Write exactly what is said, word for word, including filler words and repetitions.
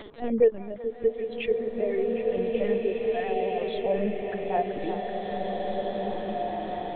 Remember the Mississippi's tributaries and Kansas Valley was home to capacity.